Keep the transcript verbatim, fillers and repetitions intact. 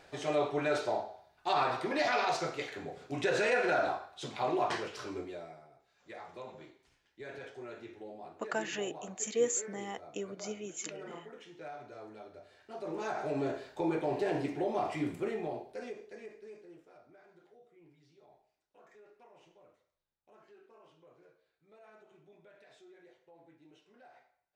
كل انستون اه هذيك مليحه العسكر كيحكموا والجزائر لا لا سبحان الله كيفاش تخمم يا يا عبد ربي يا تكون دبلومات. Покажи интересное и удивительное. نهضر معاك كوم كوم كنت ان دبلومات تي فريمون تري تري تري تري فاهم ما عندك اوكين فيزيون راك تطرش برك راك تطرش برك ما عندك البومبات تاع سوريا اللي يحطوهم في دمشق ملاح